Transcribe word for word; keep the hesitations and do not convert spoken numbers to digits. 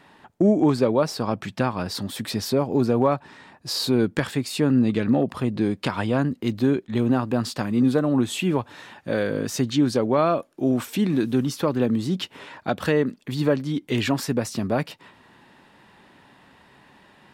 où Ozawa sera plus tard son successeur. Ozawa se perfectionne également auprès de Karajan et de Leonard Bernstein. Et nous allons le suivre, euh, Seiji Ozawa, au fil de l'histoire de la musique, après Vivaldi et Jean-Sébastien Bach.